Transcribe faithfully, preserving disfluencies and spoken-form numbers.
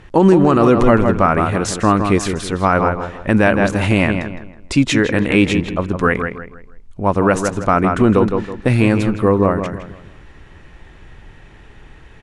Only one other part of the body had a strong case for survival, and that was the hand, teacher and agent of the brain. While the rest of the body dwindled, the hands would grow larger.